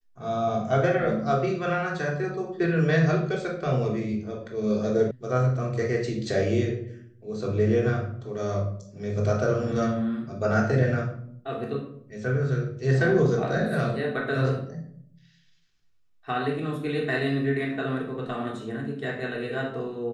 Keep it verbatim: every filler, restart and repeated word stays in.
आ, अगर अभी बनाना चाहते हो तो फिर मैं हेल्प कर सकता हूँ अभी। अब अगर बता सकता हूँ क्या क्या चीज़ चाहिए, वो सब ले लेना थोड़ा। मैं बताता रहूँगा, हम्म। अब बनाते रहना। अभी तो ऐसा भी हो सकता ऐसा भी हाँ, हो सकता बात तो है, सही आप है बट बता सकते हैं। हाँ, लेकिन उसके लिए पहले इंग्रेडिएंट का तो मेरे को पता होना चाहिए ना कि क्या क्या लगेगा, तो